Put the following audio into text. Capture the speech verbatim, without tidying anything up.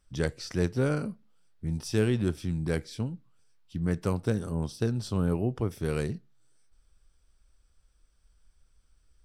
Jack Slater, une série de films d'action qui mettent en scène son héros préféré,